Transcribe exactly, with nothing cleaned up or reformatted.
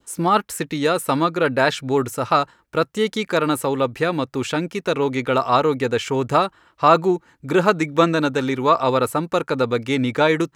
Smart ಸಿಟಿಯ ಸಮಗ್ರ dash board ಸಹ ಪ್ರತ್ಯೇಕೀಕರಣ ಸೌಲಭ್ಯ ಮತ್ತು ಶಂಕಿತ ರೋಗಿಗಳ ಆರೋಗ್ಯದ ಶೋಧ ಹಾಗೂ ಗೃಹ ದಿಗ್ಬಂಧನದಲ್ಲಿರುವ ಅವರ ಸಂಪರ್ಕದ ಬಗ್ಗೆ ನಿಗಾ ಇಡುತ್ತದೆ.